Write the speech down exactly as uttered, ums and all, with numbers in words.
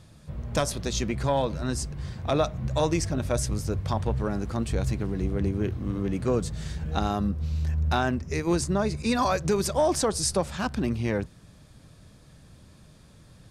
That's what they should be called. And it's a lot, all these kind of festivals that pop up around the country, I think are really, really, really, really good. Um, and it was nice, you know, there was all sorts of stuff happening here.